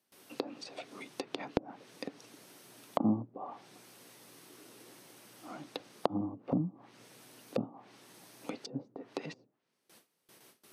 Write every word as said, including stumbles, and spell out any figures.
Intensively together is Abba. Right, Abba, Ba. We just did this